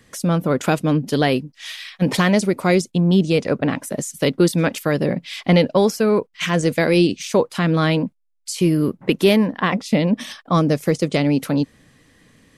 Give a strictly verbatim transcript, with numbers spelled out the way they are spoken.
six month or twelve month delay. And Planes requires immediate open access. So it goes much further. And it also has a very short timeline to begin action on the first of January twenty twenty.